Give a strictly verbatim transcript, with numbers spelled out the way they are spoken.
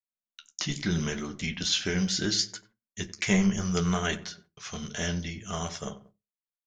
Titelmelodie des Films ist "It Came in the Night" von Andy Arthur.